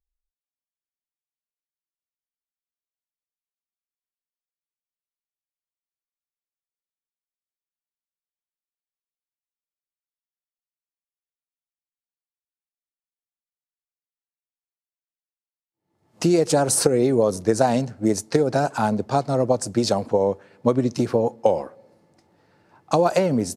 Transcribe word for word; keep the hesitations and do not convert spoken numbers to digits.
T H R three was designed with Toyota and partner robots' vision for mobility for all. Our aim is